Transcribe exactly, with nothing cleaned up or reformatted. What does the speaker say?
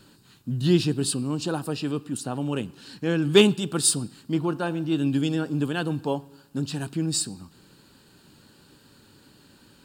Dieci persone, non ce la facevo più, stavo morendo. Erano venti persone, mi guardavo indietro, indovinate un po', non c'era più nessuno.